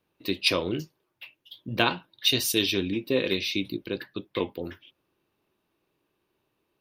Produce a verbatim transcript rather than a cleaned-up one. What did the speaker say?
čoln? Da, če se želite rešiti pred potopom.